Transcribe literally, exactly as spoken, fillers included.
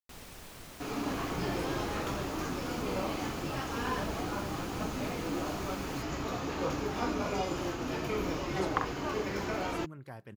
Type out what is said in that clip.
ซึ่งมันกลายเป็น